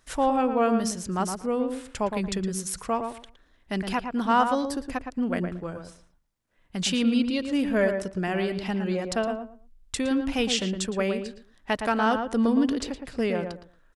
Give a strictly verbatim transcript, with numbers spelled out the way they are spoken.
For her were Missus Musgrove talking to Missus Croft, and Captain Harville to Captain Wentworth. And she immediately heard that Mary and Henrietta, too impatient to wait, had gone out the moment it had cleared,